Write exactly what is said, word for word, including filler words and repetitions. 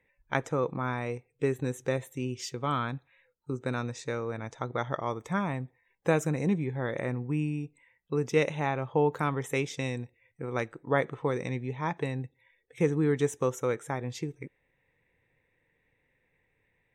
I told my business bestie, Siobhan, who's been on the show, and I talk about her all the time, that I was going to interview her. And we legit had a whole conversation, it was like right before the interview happened, because we were just both so excited. And she was like,